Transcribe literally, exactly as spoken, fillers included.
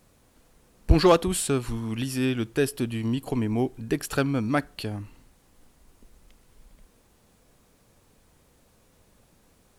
Bonjour à tous, vous lisez le test du micro-mémo d'Extreme Mac.